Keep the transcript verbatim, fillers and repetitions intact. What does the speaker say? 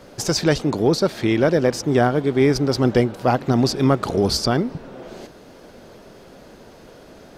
Ist das vielleicht ein großer Fehler der letzten Jahre gewesen, dass man denkt, Wagner muss immer groß sein?